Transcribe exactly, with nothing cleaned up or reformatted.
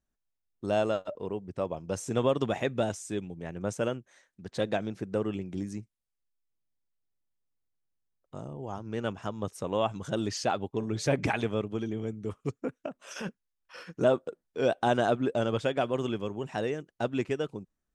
لا لا اوروبي طبعا، بس انا برضو بحب اقسمهم. يعني مثلا بتشجع مين في الدوري الانجليزي؟ اه، وعمنا محمد صلاح مخلي الشعب كله يشجع ليفربول اليومين دول. لا، انا قبل انا بشجع برضو ليفربول حاليا. قبل كده كنت